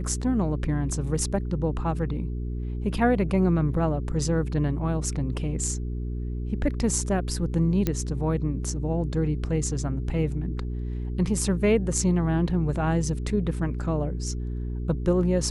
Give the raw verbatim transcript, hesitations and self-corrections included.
external appearance of respectable poverty. He carried a gingham umbrella preserved in an oilskin case. He picked his steps with the neatest avoidance of all dirty places on the pavement, and he surveyed the scene around him with eyes of two different colors, a bilious